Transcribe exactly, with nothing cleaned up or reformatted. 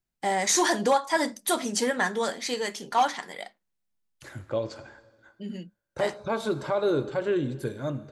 呃，书很多，他的作品其实蛮多的，是一个挺高产的人。高产。嗯哼，他对。他是他的他是以怎样